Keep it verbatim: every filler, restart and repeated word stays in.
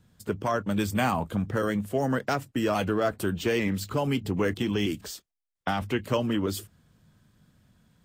The department is now comparing former F B I Director James Comey to WikiLeaks. After Comey was